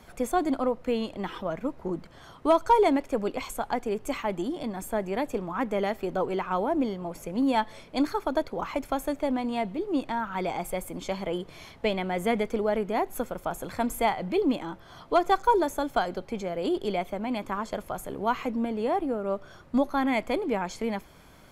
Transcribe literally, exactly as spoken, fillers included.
اقتصاد أوروبي نحو الركود. وقال مكتب الإحصاءات الاتحادي إن الصادرات المعدلة في ضوء العوامل الموسمية انخفضت واحد فاصلة ثمانية بالمئة على أساس شهري، بينما زادت الواردات صفر فاصلة خمسة بالمئة، وتقلص الفائض التجاري إلى ثمانية عشر فاصلة واحد مليار يورو مقارنة بعشرين